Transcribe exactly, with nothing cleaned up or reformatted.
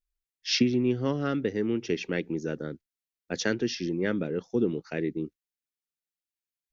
شیرینی‌ها هم بهمون چشمک می‌زدن و چند تا شیرینی هم برای خودمون خریدیم.